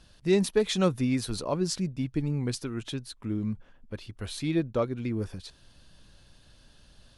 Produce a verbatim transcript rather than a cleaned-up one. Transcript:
The inspection of these was obviously deepening Mister Richard's gloom, but he proceeded doggedly with it.